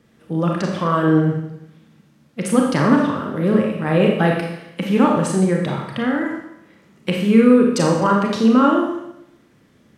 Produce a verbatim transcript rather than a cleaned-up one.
looked upon, it's looked down upon, really, right? Like, if you don't listen to your doctor, if you don't want the chemo,